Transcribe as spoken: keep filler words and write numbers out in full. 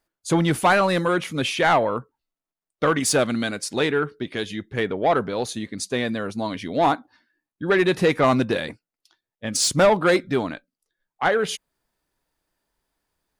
So when you finally emerge from the shower thirty-seven minutes later, because you pay the water bill so you can stay in there as long as you want, you're ready to take on the day and smell great doing it. Irish